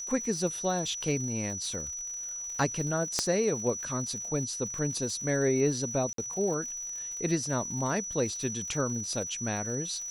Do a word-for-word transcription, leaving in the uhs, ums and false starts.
Quick as a flash came the answer. I cannot say of what consequence the Princess Mary is about the court. It is not my place to determine such matters.